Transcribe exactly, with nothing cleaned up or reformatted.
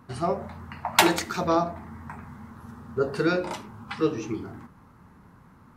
그래서 클러치 카바 너트를 풀어주십니다.